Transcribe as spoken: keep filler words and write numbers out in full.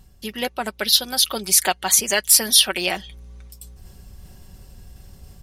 Para personas con discapacidad sensorial.